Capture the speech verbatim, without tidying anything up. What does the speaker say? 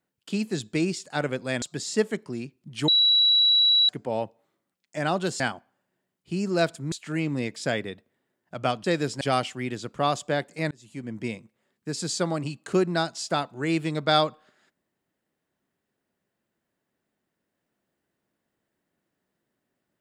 Keith is based out of Atlanta, specifically Georgia basketball. And I'll just now, he left me extremely excited about say this Josh Reed as a prospect and as a human being. This is someone he could not stop raving about.